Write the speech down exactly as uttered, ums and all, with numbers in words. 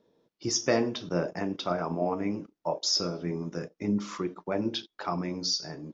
He spent the entire morning observing the infrequent comings and